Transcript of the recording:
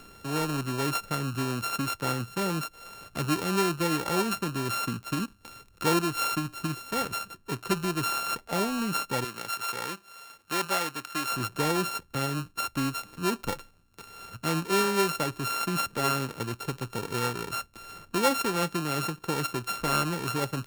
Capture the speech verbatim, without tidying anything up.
rather would you waste time doing C-spine films? At the end of the day, you're always going to do a C T. Go to C T first. It could be the only study necessary. Thereby it decreases dose and speed throughput. And areas like the C-spine are the typical areas. We also recognize, of course, that trauma is often